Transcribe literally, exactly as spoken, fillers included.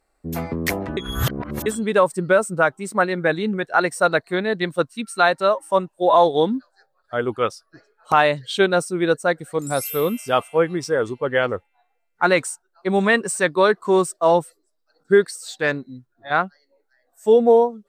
Wir sind wieder auf dem Börsentag, diesmal in Berlin mit Alexander Köhne, dem Vertriebsleiter von ProAurum. Hi Lukas. Hi, schön, dass du wieder Zeit gefunden hast für uns. Ja, freue ich mich sehr, super gerne. Alex, im Moment ist der Goldkurs auf Höchstständen. Ja? FOMO,